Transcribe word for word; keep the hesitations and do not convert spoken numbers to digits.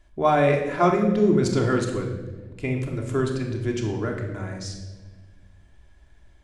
"Why, how do you do, Mister Hurstwood?" came from the first individual recognized.